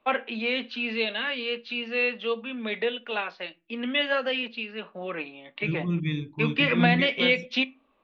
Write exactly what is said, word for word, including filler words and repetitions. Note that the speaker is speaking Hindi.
और ये चीजें ना, ये चीजें जो भी मिडिल क्लास है, इनमें ज्यादा ये चीजें हो रही हैं, ठीक है। बिल्कुल बिल्कुल, क्योंकि क्योंकि मैंने उनके पास। एक चीज